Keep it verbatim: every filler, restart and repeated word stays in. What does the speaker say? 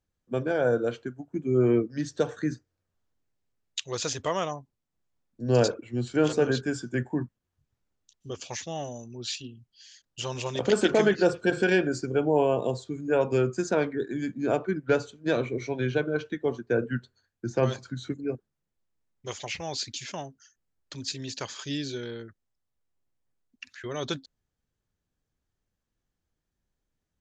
Ma mère, elle achetait beaucoup de Mister Freeze. Ouais, ça, c'est pas mal, hein. Ça, Ouais, c'est- je me souviens, J'en ai ça, aussi. l'été, c'était cool. Bah, franchement, moi aussi. J'en, j'en ai Après, pris c'est pas mes quelques-uns. glaces préférées, mais c'est vraiment un, un souvenir de. Tu sais, c'est un, une- un peu une glace souvenir. J'en j'en ai jamais acheté quand j'étais adulte. Mais c'est un Ouais. petit truc souvenir. Bah, franchement, c'est kiffant, hein. Ton petit Mister Freeze. euh, Puis voilà. Toi,